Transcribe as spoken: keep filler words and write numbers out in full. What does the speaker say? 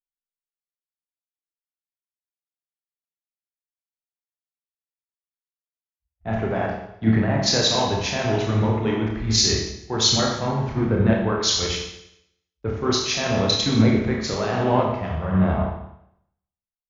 After that, you can access all the channels remotely with P C or smartphone through the network switch. The first channel is two megapixel analog camera now.